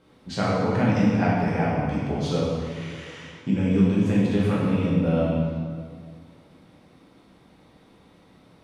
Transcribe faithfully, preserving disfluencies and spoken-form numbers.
So what kind of impact they have on people. So, you know, you'll do things differently, and um,